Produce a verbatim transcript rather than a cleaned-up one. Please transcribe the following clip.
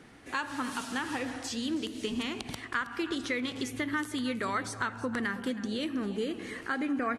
अब हम अपना हर्फ जीम लिखते हैं। आपके टीचर ने इस तरह से ये डॉट्स आपको बना के दिए होंगे। अब इन डॉट